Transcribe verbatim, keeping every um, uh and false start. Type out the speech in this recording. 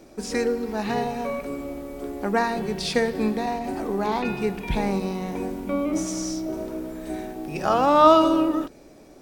Silver hair, a ragged shirt and a ragged pants. The old